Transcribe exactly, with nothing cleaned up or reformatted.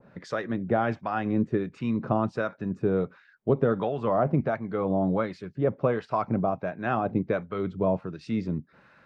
excitement, guys buying into team concept, into what their goals are, I think that can go a long way. So if you have players talking about that now, I think that bodes well for the season.